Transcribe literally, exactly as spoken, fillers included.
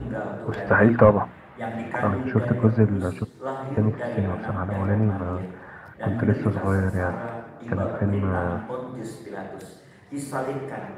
مستحيل طبعا. انا شفت الجزء اللي شفت التاني في السينما، بصراحة الاولاني ما كنت لسه صغير يعني. كان الفيلم